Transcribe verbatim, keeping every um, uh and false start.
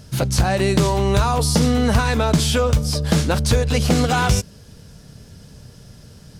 Verteidigung, Außen, Heimatschutz, nach tödlichen Rassen.